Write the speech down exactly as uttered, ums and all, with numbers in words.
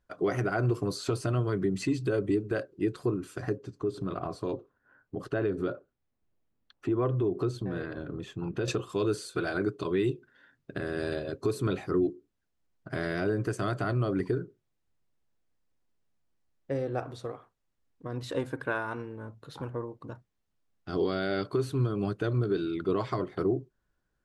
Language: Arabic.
واحد عنده خمستاشر سنة وما بيمشيش، ده بيبدأ يدخل في حتة قسم الأعصاب، مختلف بقى. في برضه قسم آه، آه، مش منتشر خالص في العلاج الطبيعي، آه، قسم الحروق. آه، هل أنت سمعت عنه قبل كده؟ آه، لا بصراحة ما عنديش أي فكرة عن قسم الحروق ده. هو قسم مهتم بالجراحة والحروق.